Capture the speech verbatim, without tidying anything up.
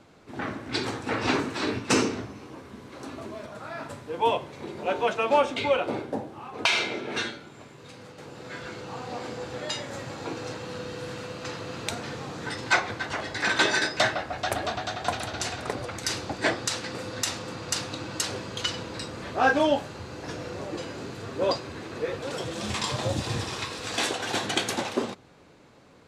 C'est bon. On accroche la manche ou quoi là? Ah donc. Bon.